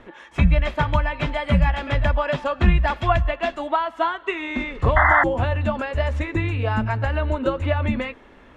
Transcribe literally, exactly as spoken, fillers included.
Si tienes amor, alguien ya llegará en mente, por eso grita fuerte que tú vas a ti. Como mujer yo me decidí a cantarle al mundo que a mí me...